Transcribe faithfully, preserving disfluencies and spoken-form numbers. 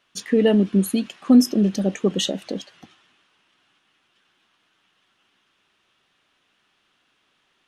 Köhler mit Musik, Kunst und Literatur beschäftigt.